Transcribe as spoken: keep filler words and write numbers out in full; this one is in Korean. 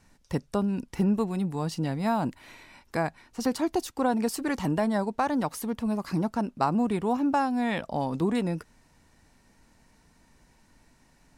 됐던 된 부분이 무엇이냐면 그러니까 사실 철퇴축구라는 게 수비를 단단히 하고 빠른 역습을 통해서 강력한 마무리로 한 방을 어, 노리는